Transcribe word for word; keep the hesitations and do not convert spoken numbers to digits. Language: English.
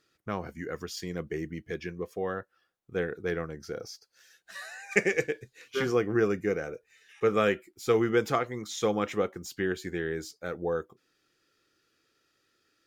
No, have you ever seen a baby pigeon before? They're, they don't exist. She's like really good at it. But like, so we've been talking so much about conspiracy theories at work.